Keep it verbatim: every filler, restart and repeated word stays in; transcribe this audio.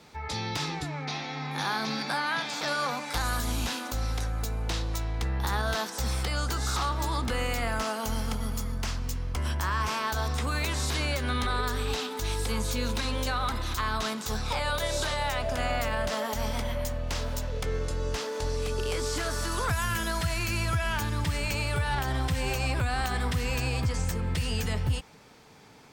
I'm not your kind. I love to feel the cold bearer. I have a twisted mind. Since you've been gone, I went to hell in black leather. You chose to run away, run away, run away, run away, just to be the hero.